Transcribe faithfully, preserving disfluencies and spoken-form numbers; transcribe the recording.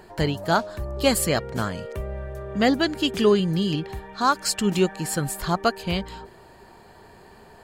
तरीका कैसे अपनाएं। मेलबर्न की क्लोई नील हाक स्टूडियो की संस्थापक हैं